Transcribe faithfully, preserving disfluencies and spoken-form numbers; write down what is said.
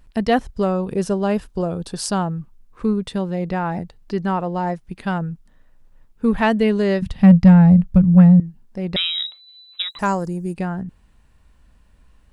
A death blow is a life blow to some, who till they died did not alive become, who had they lived had died, but when they died, mortality begun.